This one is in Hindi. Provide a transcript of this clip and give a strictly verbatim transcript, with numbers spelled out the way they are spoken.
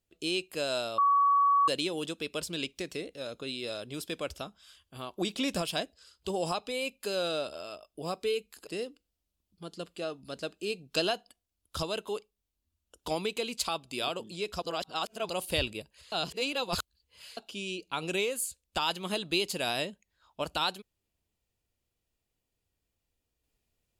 एक जरिए वो जो पेपर्स में लिखते थे, कोई न्यूज़पेपर था, हाँ वीकली था शायद, तो वहाँ पे एक वहाँ पे एक थे, मतलब क्या मतलब एक गलत खबर को कॉमिकली छाप दिया और ये खबर आज तरफ फैल गया नहीं रहा कि अंग्रेज ताजमहल बेच रहा है और ताज